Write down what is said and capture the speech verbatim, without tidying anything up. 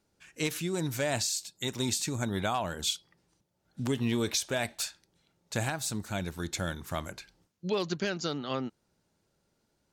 If you invest at least two hundred dollars, wouldn't you expect to have some kind of return from it? Well, it depends on, on